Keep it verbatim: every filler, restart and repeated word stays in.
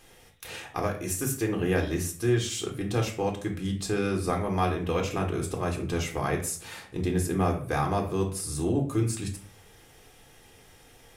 Aber ist es denn realistisch, Wintersportgebiete, sagen wir mal in Deutschland, Österreich und der Schweiz, in denen es immer wärmer wird, so künstlich